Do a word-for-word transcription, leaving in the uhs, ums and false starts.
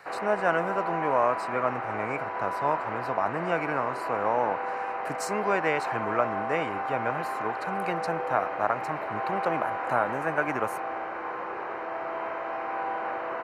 친하지 않은 회사 동료와 집에 가는 방향이 같아서 가면서 많은 이야기를 나눴어요. 그 친구에 대해 잘 몰랐는데 얘기하면 할수록 참 괜찮다, 나랑 참 공통점이 많다는 생각이 들었습니다.